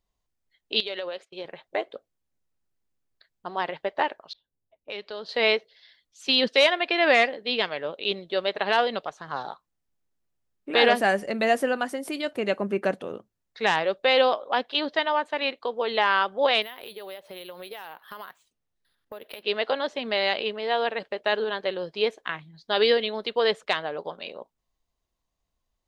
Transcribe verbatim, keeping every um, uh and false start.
y yo le voy a exigir respeto. Vamos a respetarnos. Entonces, si usted ya no me quiere ver, dígamelo y yo me traslado y no pasa nada. Claro, Pero o sea, en vez de hacerlo más sencillo, quería complicar todo. claro, pero aquí usted no va a salir como la buena y yo voy a salir la humillada, jamás. Porque aquí me conoce y me, y me he dado a respetar durante los diez años. No ha habido ningún tipo de escándalo conmigo.